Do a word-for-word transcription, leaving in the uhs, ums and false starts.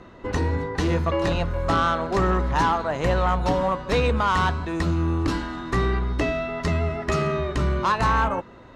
If I can't find work, how the hell I'm gonna pay my dues? I got a